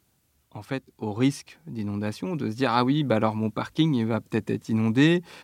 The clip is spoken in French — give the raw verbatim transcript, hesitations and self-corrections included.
en fait, au risque d'inondation, de se dire « Ah oui, bah alors mon parking il va peut-être être inondé,